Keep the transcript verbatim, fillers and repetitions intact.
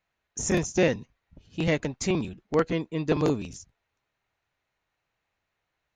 Since then, he has continued working in the movies.